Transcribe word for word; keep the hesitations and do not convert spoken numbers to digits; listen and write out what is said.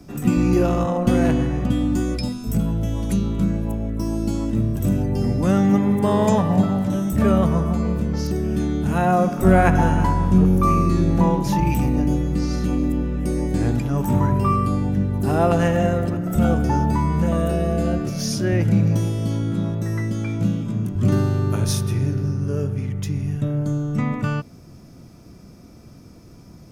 be alright. When the morning comes, I'll cry a few more tears, and I'll pray I'll have another night to say I still love you, dear.